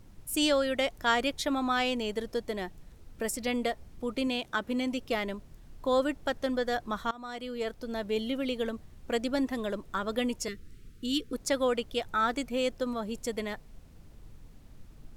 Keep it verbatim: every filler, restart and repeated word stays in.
സിഒയുടെ കാര്യക്ഷമമായ നേതൃത്വത്തിന് president പുടിനെ അഭിനന്ദിക്കാനും Covid പത്തൊൻപത് മഹാമാരി ഉയർത്തുന്ന വെല്ലുവിളികളും പ്രതിബന്ധങ്ങളും അവഗണിച്ച് ഈ ഉച്ചകോടിക്ക് ആതിഥേയത്വം വഹിച്ചതിന്